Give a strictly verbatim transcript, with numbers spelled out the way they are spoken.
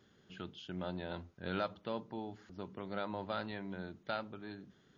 otrzymania laptopów z oprogramowaniem tabry.